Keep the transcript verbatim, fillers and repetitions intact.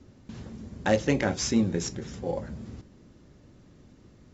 I think I've seen this before.